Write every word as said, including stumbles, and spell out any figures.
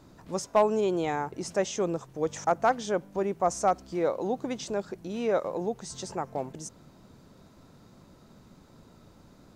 восполнения истощенных почв, а также при посадке луковичных и лука с чесноком.